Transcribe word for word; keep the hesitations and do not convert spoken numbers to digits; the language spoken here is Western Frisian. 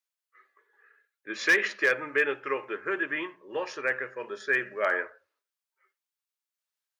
De seestjerren binne troch de hurde wyn losrekke fan de seeboaien.